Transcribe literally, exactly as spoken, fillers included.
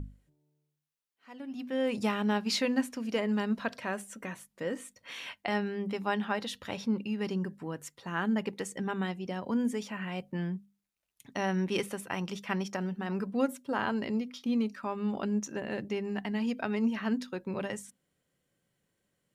Hallo liebe Jana, wie schön, dass du wieder in meinem Podcast zu Gast bist. Ähm, wir wollen heute sprechen über den Geburtsplan. Da gibt es immer mal wieder Unsicherheiten. Ähm, wie ist das eigentlich? Kann ich dann mit meinem Geburtsplan in die Klinik kommen und äh, den einer Hebamme in die Hand drücken? Oder ist